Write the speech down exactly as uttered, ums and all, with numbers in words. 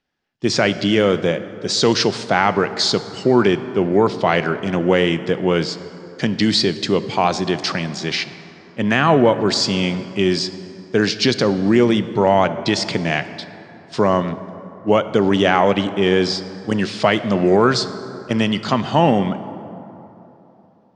This idea that the social fabric supported the warfighter in a way that was conducive to a positive transition. And now what we're seeing is there's just a really broad disconnect from what the reality is when you're fighting the wars, and then you come home